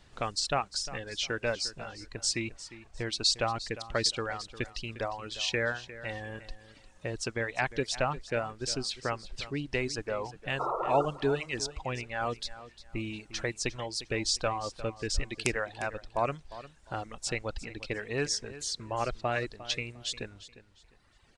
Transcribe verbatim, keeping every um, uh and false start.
on stocks, and it sure does. Uh, you can see there's a stock, it's priced around fifteen dollars a share, and it's a very active stock. Uh, this is from three days ago, and all I'm doing is pointing out the trade signals based off of this indicator I have at the bottom. I'm not saying what the indicator is. It's modified and changed and